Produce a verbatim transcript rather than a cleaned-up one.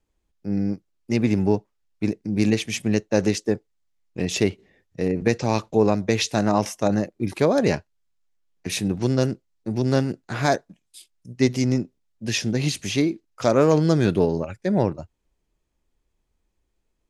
Hmm, ne bileyim bu Bir- Birleşmiş Milletler'de işte e, şey e, veto hakkı olan beş tane altı tane ülke var ya. E şimdi bunların bunların her dediğinin dışında hiçbir şey karar alınamıyor doğal olarak değil mi orada?